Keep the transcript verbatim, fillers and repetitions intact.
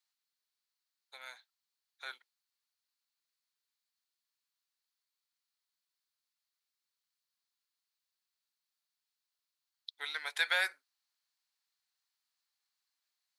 تمام. حلو. كل ما تبعد.